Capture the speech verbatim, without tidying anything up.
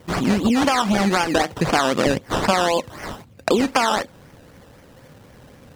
you, you need all hands on deck to solve it. So we thought